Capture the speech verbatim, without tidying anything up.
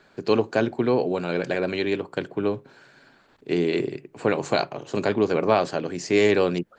de todos los cálculos, o bueno, la, la gran mayoría de los cálculos, eh, fueron, fue- son cálculos de verdad, o sea, los hicieron y